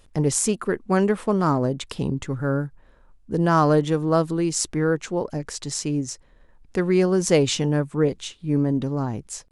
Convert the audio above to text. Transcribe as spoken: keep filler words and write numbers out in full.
and a secret, wonderful knowledge came to her, the knowledge of lovely spiritual ecstasies, the realization of rich human delights.